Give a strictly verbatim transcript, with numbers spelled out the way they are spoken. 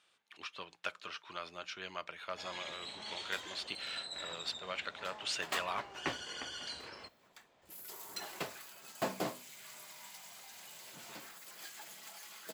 už to tak trošku naznačujem a prechádzam ku konkrétnosti. Speváčka, ktorá tu sedela,